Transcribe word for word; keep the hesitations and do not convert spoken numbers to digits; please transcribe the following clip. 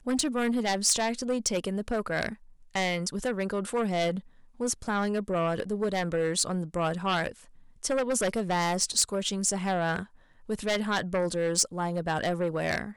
Winterbourne had abstractedly taken the poker, and, with a wrinkled forehead, was ploughing abroad the wood embers on the broad hearth, till it was like a vast, scorching Sahara, with red-hot boulders lying about everywhere.